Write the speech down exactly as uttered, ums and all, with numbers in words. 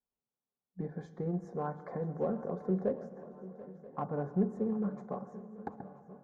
Wir verstehen zwar kein Wort aus dem Text, aber das Mitsingen macht Spaß.